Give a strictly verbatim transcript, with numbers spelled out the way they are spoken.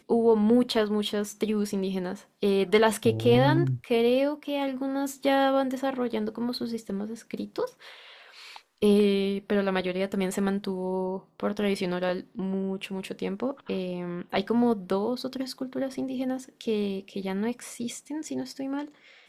Hubo muchas, muchas tribus indígenas. Eh, de las que Oh, quedan, creo que algunas ya van desarrollando como sus sistemas escritos, eh, pero la mayoría también se mantuvo por tradición oral mucho, mucho tiempo. Em, hay como dos o tres culturas indígenas que, que ya no existen, si no estoy mal.